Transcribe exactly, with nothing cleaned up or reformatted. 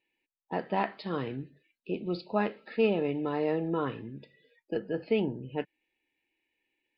At that time it was quite clear in my own mind that the thing had